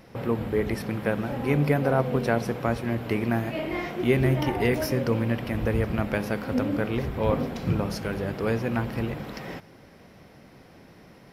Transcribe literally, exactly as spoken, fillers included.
आप लोग बेट स्पिन करना। गेम के अंदर आपको चार से पाँच मिनट टिकना है, ये नहीं कि एक से दो मिनट के अंदर ही अपना पैसा ख़त्म कर ले और लॉस कर जाए, तो ऐसे ना खेलें।